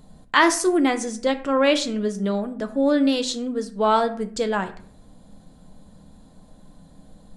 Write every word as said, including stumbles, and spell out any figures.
As soon as his declaration was known, the whole nation was wild with delight.